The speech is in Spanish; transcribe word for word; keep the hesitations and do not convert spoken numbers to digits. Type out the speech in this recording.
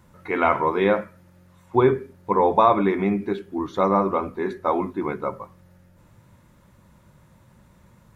que la rodea, fue probablemente expulsada durante esta última etapa.